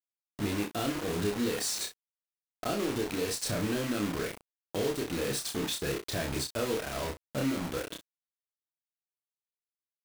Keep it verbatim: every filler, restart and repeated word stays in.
meaning unordered list. Unordered lists have no numbering. Ordered lists, for which the tag is O L, are numbered.